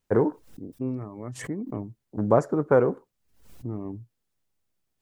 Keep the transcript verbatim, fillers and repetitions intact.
Peru? Não, acho que não. O básico do Peru? Não.